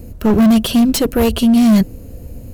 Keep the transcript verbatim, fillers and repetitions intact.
but when it came to breaking in,